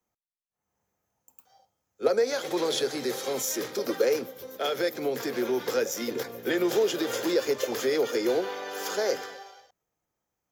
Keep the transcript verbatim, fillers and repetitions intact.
La meilleure boulangerie de France, c'est tout de même avec Montebello Brésil. Les nouveaux jus de fruits à retrouver au rayon frais.